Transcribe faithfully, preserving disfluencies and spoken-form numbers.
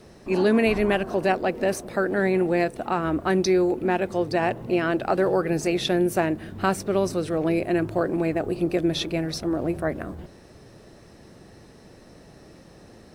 Eliminating medical debt like this, partnering with um, Undo Medical Debt and other organizations and hospitals was really an important way that we can give Michiganders some relief right now.